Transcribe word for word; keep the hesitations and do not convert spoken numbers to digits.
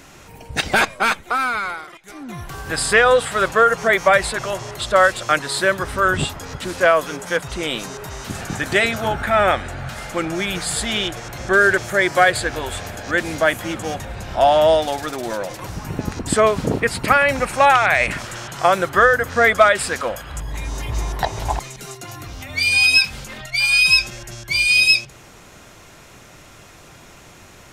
The sales for the Bird of Prey bicycle starts on December first, two thousand fifteen. The day will come when we see Bird of Prey bicycles ridden by people all over the world. So it's time to fly on the Bird of Prey bicycle.